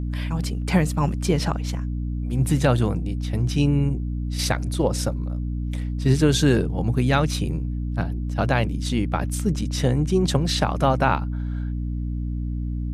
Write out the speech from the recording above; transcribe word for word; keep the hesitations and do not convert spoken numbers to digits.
然后请 Terence 帮我们介绍一下。名字叫做你曾经想做什么，其实就是我们会邀请啊，要带你去把自己曾经从小到大